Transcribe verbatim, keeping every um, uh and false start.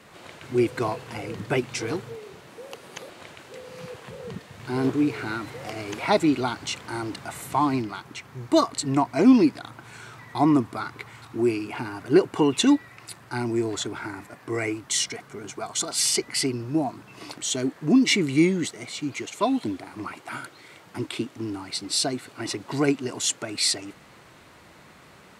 We've got a bait drill, and we have a heavy latch and a fine latch. But not only that, on the back we have a little puller tool, and we also have a braid stripper as well. So that's six in one. So once you've used this, you just fold them down like that and keep them nice and safe. And it's a great little space saver.